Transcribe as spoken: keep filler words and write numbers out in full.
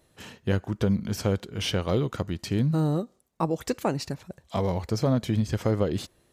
Ja gut, dann ist halt Geraldo Kapitän. Aha. Aber auch das war nicht der Fall. Aber auch das war natürlich nicht der Fall, weil ich